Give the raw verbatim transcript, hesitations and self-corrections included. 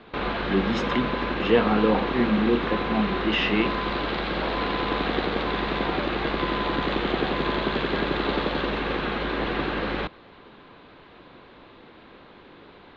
Le district gère alors une le traitement des déchets,